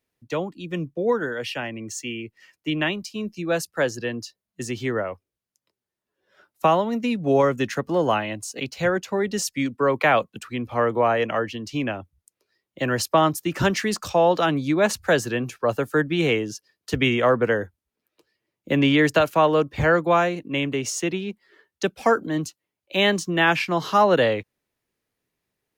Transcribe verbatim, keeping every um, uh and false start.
don't even border a shining sea, the nineteenth U S president is a hero. Following the War of the Triple Alliance, a territory dispute broke out between Paraguay and Argentina. In response, the countries called on U S President Rutherford B. Hayes to be the arbiter. In the years that followed, Paraguay named a city, department, and national holiday